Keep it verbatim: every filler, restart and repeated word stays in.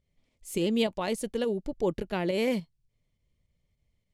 சேமியா பாயசத்துல உப்பு போட்டிருக்காளே.